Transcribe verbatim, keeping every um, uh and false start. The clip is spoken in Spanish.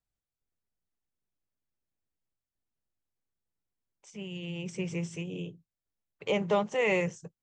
Sí, sí, sí, sí. Entonces,